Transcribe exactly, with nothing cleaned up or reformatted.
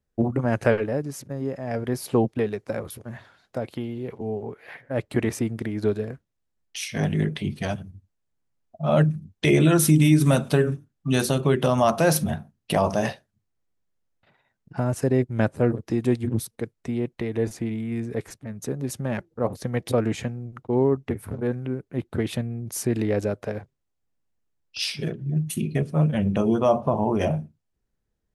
Would method है जिसमें ये एवरेज स्लोप ले लेता है उसमें, ताकि वो एक्यूरेसी इंक्रीज हो जाए। चलिए ठीक है। टेलर सीरीज मेथड जैसा कोई टर्म आता है इसमें, क्या होता है? हाँ सर, एक मेथड होती है जो यूज़ करती है टेलर सीरीज एक्सपेंशन, जिसमें अप्रोक्सीमेट सॉल्यूशन को डिफरेंट इक्वेशन से लिया जाता है। चलिए ठीक है, फिर इंटरव्यू तो आपका हो गया।